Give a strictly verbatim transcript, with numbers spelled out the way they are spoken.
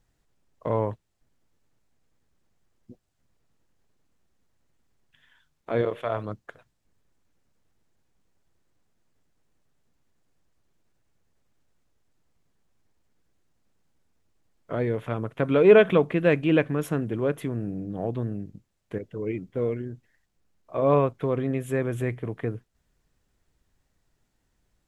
اه. ايوه فاهمك. ايوه فاهمك. طب لو ايه رايك لو كده اجيلك مثلا دلوقتي ونقعدوا ن- ت- توري توري اه توريني ازاي بذاكر وكده.